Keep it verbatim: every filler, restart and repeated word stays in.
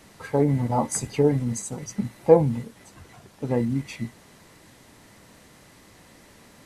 Chrome without securing themselves and filming it for their YouTube.